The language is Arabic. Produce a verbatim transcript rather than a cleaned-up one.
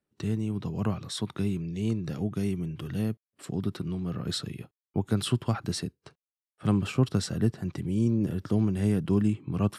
تاني ودوروا على الصوت جاي منين، لقوه جاي من دولاب في أوضة النوم الرئيسية، وكان صوت واحدة ست. فلما الشرطة سألتها انت مين، قالت لهم ان هي دولي مرات